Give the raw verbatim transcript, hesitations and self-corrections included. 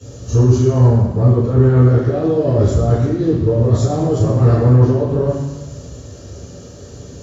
Solución, cuando termine el mercado está aquí, lo abrazamos, va para con nosotros.